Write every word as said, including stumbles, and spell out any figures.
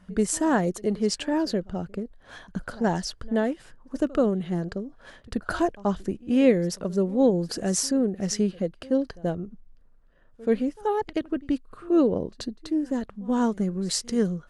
Besides, in his trouser pocket, a clasp knife with a bone handle to cut off the ears of the wolves as soon as he had killed them, for he thought it would be cruel to do that while they were still